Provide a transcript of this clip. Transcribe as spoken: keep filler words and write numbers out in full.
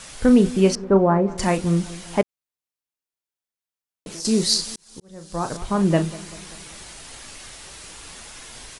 Prometheus, the wise Titan, had Zeus would have brought upon them.